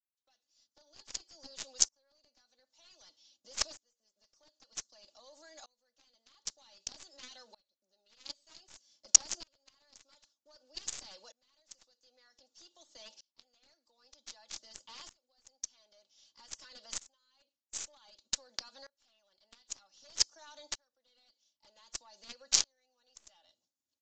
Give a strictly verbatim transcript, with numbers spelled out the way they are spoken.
But the lipstick illusion was clearly to Governor Palin. This was this is the clip that was played over and over again, and that's why it doesn't matter what the media thinks. It doesn't even matter as much what we say. What matters is what the American people think, and they're going to judge this as it was intended, as kind of a snide slight toward Governor Palin, and that's how his crowd interpreted it, and that's why they were cheering when he said it.